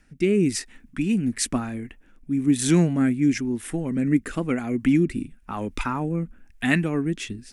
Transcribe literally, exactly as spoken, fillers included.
Days being expired, we resume our usual form and recover our beauty, our power, and our riches.